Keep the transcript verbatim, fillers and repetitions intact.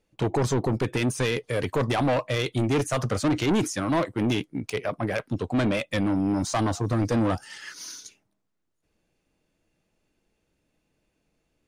tuo corso competenze, eh, ricordiamo, è indirizzato a persone che iniziano, no? E quindi che magari appunto come me eh, non, non sanno assolutamente nulla.